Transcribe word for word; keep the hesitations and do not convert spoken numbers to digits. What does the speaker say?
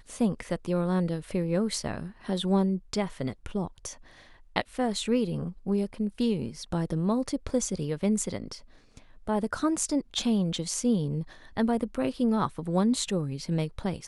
think that the Orlando Furioso has one definite plot. At first reading, we are confused by the multiplicity of incident, by the constant change of scene, and by the breaking off of one story to make place